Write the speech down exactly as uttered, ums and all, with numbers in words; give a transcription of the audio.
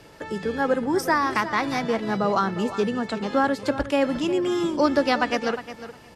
Itu nggak berbusa. Katanya biar nggak bau amis, jadi ngocoknya tuh harus cepet kayak begini nih. Untuk yang pakai telur